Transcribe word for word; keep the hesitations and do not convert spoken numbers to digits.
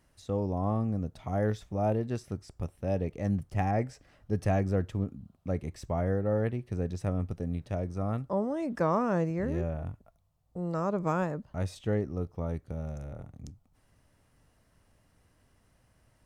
so long and the tires flat. It just looks pathetic. And the tags, the tags are too, like expired already because I just haven't put the new tags on. Oh my god, you're yeah, not a vibe. I straight look like uh